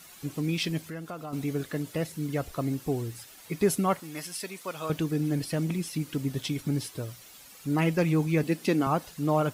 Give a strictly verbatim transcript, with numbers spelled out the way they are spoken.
information if Priyanka Gandhi will contest in the upcoming polls. It is not necessary for her to win an assembly seat to be the chief minister. Neither Yogi Adityanath nor